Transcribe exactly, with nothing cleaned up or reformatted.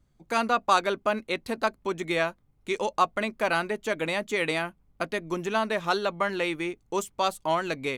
ਲੋਕਾਂ ਦਾ ਪਾਗਲਪਨ ਇੱਥੇ ਤੱਕ ਪੁੱਜ ਗਿਆ ਕਿ ਉਹ ਆਪਣੇ ਘਰਾਂ ਦੇ ਝਗੜਿਆਂ ਝੇੜਿਆਂ ਅਤੇ ਗੁੰਝਲਾਂ ਦੇ ਹੱਲ ਲੱਭਣ ਲਈ ਵੀ ਉਸ ਪਾਸ ਆਉਣ ਲੱਗੇ।